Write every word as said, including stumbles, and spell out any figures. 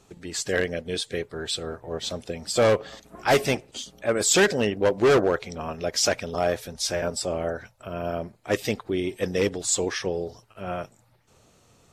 be staring at newspapers or, or something. So I think I mean, certainly what we're working on, like Second Life and Sansar, um, I think we enable social uh,